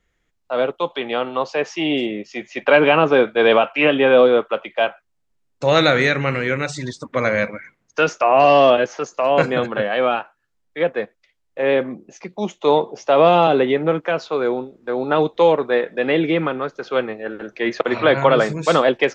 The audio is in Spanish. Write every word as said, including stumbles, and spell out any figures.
saber tu opinión. No sé si, si, si traes ganas de, de debatir el día de hoy, de platicar. Toda la vida, hermano, yo nací listo para la guerra. Eso es todo, eso es todo, mi hombre, ahí va. Fíjate, eh, es que justo estaba leyendo el caso de un, de un autor, de, de Neil Gaiman, ¿no? Este suene, el, el que hizo la película ah, de Coraline. Es... Bueno, el que,